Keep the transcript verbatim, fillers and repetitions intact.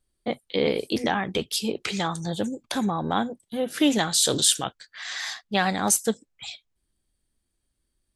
E, e, ilerideki planlarım tamamen e, freelance çalışmak. Yani aslında